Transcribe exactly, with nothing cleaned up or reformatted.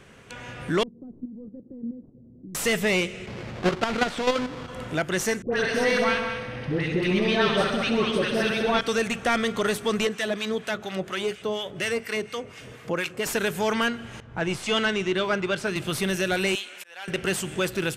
los pasivos de Pemex y C F E. Por tal razón, la presente reserva del que elimina los artículos tercero y cuarto del dictamen correspondiente a la minuta como proyecto de decreto por el que se reforman, adicionan y derogan diversas disposiciones de la Ley Federal de Presupuesto y